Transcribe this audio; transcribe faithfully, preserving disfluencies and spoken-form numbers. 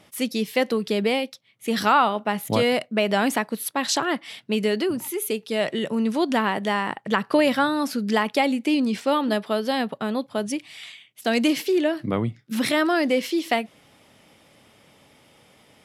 tu sais, qui est faite au Québec, c'est rare parce ouais. que, ben d'un, ça coûte super cher. Mais de deux aussi, c'est qu'au niveau de la, de, la, de la cohérence ou de la qualité uniforme d'un produit à un, un autre produit, c'est un défi, là. Ben oui. Vraiment un défi. Fait